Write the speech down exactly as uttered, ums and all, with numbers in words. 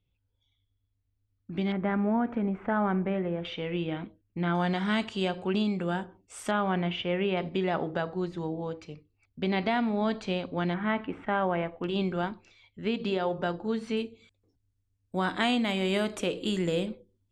Binadamu wote ni sawa mbele ya sheria na wana haki ya kulindwa sawa na sheria bila ubaguzi wowote. Binadamu wote wana haki sawa ya kulindwa dhidi ya ubaguzi wa aina yoyote ile